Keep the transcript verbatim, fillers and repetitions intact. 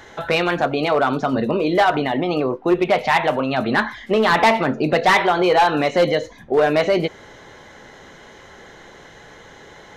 Payments அப்படினே ஒரு அம்சம் இருக்கும். இல்ல அப்படினாலுமே நீங்க ஒரு குறிப்பிட்ட சாட்ல போனீங்க அப்படினா நீங்க அட்டாச்மெண்ட்ஸ் இப்ப சாட்ல வந்து ஏதாவது மெசேजेस மெசேஜ்